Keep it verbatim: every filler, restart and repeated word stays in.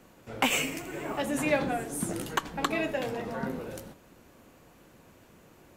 That's a zero pose. I'm good at those.